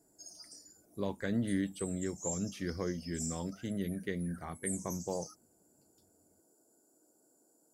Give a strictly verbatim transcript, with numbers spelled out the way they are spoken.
落緊雨仲要趕住去元朗天影徑打乒乓波